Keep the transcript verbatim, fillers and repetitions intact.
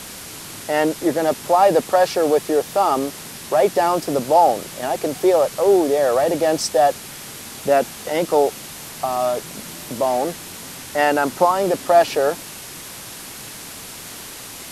And you're going to apply the pressure with your thumb right down to the bone. And I can feel it, oh, there, right against that, that ankle uh, bone. And I'm applying the pressure